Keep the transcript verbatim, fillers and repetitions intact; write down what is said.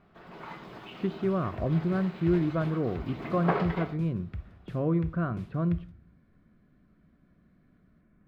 최씨와 엄중한 규율 위반으로 입건 심사 중인 저우융캉 전